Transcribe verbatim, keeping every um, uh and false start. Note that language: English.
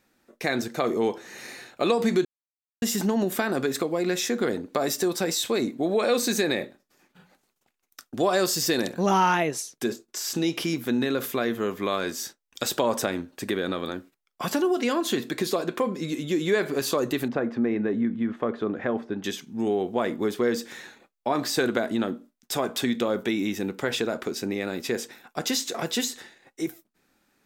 cans of Coke, or a lot of people, this is normal Fanta, but it's got way less sugar in, but it still tastes sweet. Well, what else is in it? What else is in it? Lies. The sneaky vanilla flavour of Lies. Aspartame, to give it another name. I don't know what the answer is, because like the problem, you, you have a slightly different take to me in that you, you focus on health than just raw weight, whereas, whereas I'm concerned about, you know, type two diabetes and the pressure that puts in the N H S. I just, I just, if